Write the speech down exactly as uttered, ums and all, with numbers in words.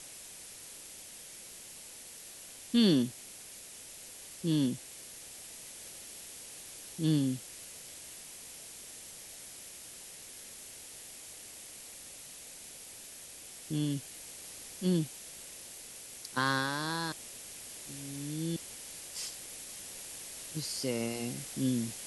음. 음. 음. 음. 음. 아. 음. 글쎄. 음.